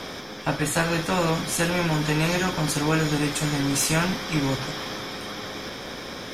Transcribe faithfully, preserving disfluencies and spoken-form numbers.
A pesar de todo, Serbia y Montenegro conservó los derechos de emisión y voto.